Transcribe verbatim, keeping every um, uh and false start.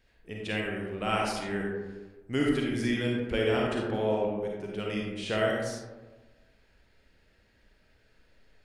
in January of last year. Moved to New Zealand, played amateur ball with the Dunedin Sharks.